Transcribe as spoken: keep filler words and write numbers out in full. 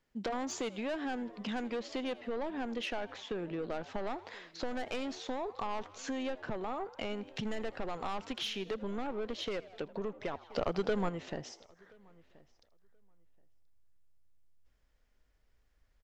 dans ediyor, hem hem gösteri yapıyorlar hem de şarkı söylüyorlar falan. Sonra en son altıya kalan, en finale kalan altı kişiyi de bunlar böyle şey yaptı, grup yaptı. Adı da Manifest.